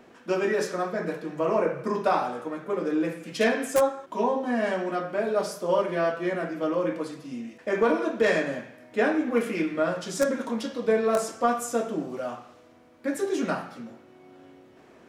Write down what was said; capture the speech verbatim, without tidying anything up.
dove riescono a venderti un valore brutale come quello dell'efficienza come una bella storia piena di valori positivi. E guardate bene che anche in quei film c'è sempre il concetto della spazzatura. Pensateci un attimo.